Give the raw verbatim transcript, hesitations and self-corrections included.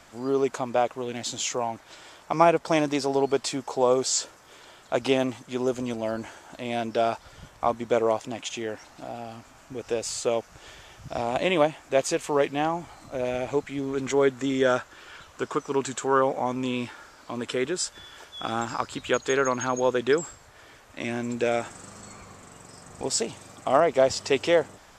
really come back really nice and strong. I might have planted these a little bit too close. Again, you live and you learn, and uh, I'll be better off next year uh, with this. So uh, anyway, that's it for right now. I uh, hope you enjoyed the uh, the quick little tutorial on the on the cages. Uh, I'll keep you updated on how well they do, and uh, we'll see. All right, guys, take care.